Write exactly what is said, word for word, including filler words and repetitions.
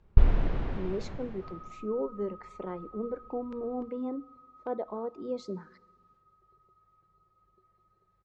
Minsken wurdt in fjoerwurkfrij ûnderkommen oanbean foar de âldjiersnacht.